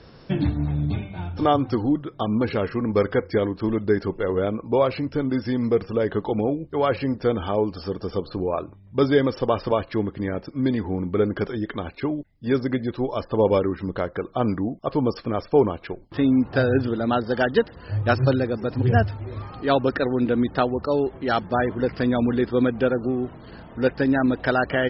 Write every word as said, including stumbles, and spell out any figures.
ትናንት እሁድ አመሻሹን በርከት ያሉ ትውልደ ኢትዮጵያውያን በዋሽንግተን ዲሲ እምብርት ላይ ከቆመው የዋሽንግተን ሐውልት ስር ተሰብስበዋል። በዚያ የመሰባሰባቸው ምክንያት ምን ይሆን ብለን ከጠየቅናቸው የዝግጅቱ አስተባባሪዎች መካከል አንዱ አቶ መስፍን አስፋው ናቸው። ትዕይንተ ህዝብ ለማዘጋጀት ያስፈለገበት ምክንያት ያው በቅርቡ እንደሚታወቀው የአባይ ሁለተኛው ሙሌት በመደረጉ ሁለተኛ መከላከያ